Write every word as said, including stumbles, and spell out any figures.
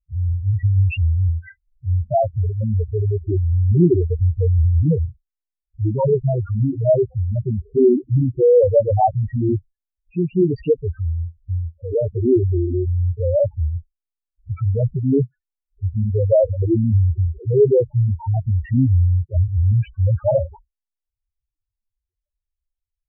You've always had a complete life, nothing to detail has ever happened to you. Choose to the skeptical. The rest of you is really there. The rest of you is going to go back and believe that all those things happen to you that you used to call.